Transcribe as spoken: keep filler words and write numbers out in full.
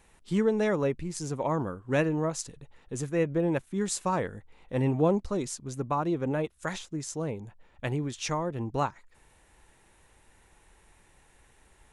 Here and there lay pieces of armor, red and rusted, as if they had been in a fierce fire, and in one place was the body of a knight freshly slain, and he was charred and black.